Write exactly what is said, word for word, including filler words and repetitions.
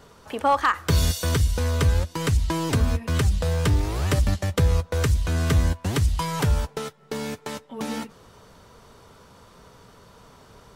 People ค่ะ